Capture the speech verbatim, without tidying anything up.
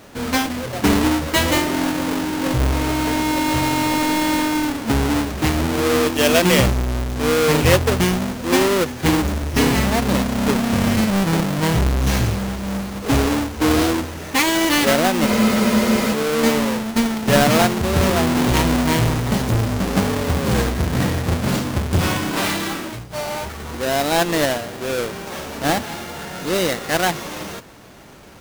Tuh, jalan ya. Tuh, lihat tuh. Tuh. Mana? Tuh. Jalan ya. Tuh. Jalan tuh. Jalan ya. Tuh. Hah? Iya ya, karena